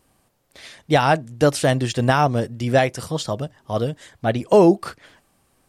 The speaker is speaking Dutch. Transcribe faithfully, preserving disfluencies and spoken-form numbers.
Ja, dat zijn dus de namen die wij te gast hadden, hadden maar die ook